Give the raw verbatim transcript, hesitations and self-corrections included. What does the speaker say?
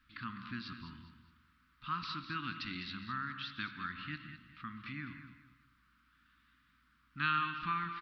become visible. Possibilities emerge that were hidden from view. Now, far